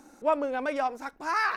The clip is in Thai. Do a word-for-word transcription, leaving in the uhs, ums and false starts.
ว่ามึงอะไม่ยอมซักผ้า